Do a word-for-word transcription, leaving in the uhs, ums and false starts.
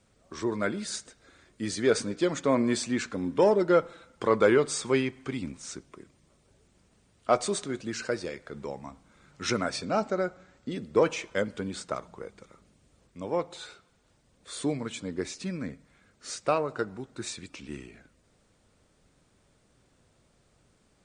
Журналист известный тем, что он не слишком дорого продает свои принципы. Отсутствует лишь хозяйка дома, жена сенатора и дочь Энтони Старкветтера. Но вот в сумрачной гостиной стало как будто светлее.